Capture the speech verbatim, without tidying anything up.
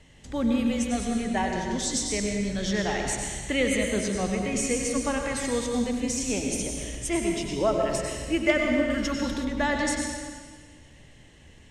Disponíveis nas unidades do sistema em Minas Gerais. trezentos e noventa e seis são para pessoas com deficiência. Servente de Obras lidera o número de oportunidades